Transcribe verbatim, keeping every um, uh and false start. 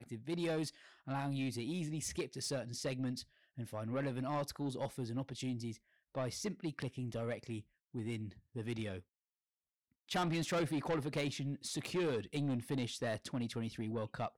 videos, allowing you to easily skip to certain segments and find relevant articles, offers and opportunities by simply clicking directly within the video. Champions Trophy qualification secured. England finished their twenty twenty-three World Cup